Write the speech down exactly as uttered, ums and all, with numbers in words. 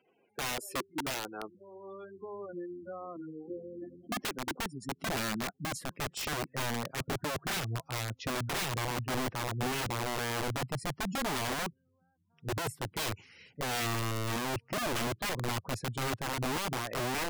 questa settimana. Credo di questa settimana, visto che ci eh, appropriamo a celebrare la giornata mondiale il ventisette gennaio, visto che eh, il clima intorno a questa giornata della moda è